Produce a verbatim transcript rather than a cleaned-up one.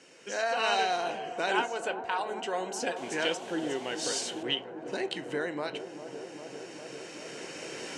Yeah, that, that is, was a palindrome sentence yeah. just for you, my friend. Sweet. Thank you very much.